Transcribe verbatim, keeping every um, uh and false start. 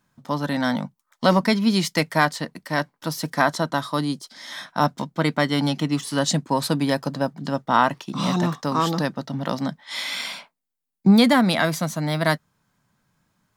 Pozri na ňu. Lebo keď vidíš tie káče, ká, proste káčatá chodiť a po prípade niekedy už to začne pôsobiť ako dva, dva párky, nie? Áno, tak to už áno. To je potom hrozné. Nedá mi, aby som sa nevrátila